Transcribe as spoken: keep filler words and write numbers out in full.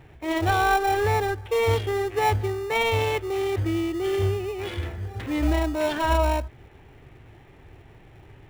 and all the little kisses that you made me believe. Remember how I